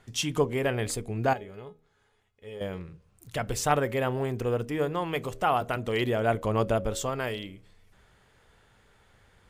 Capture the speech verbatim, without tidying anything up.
chico que era en el secundario, ¿no? Eh, que a pesar de que era muy introvertido, no me costaba tanto ir y hablar con otra persona y...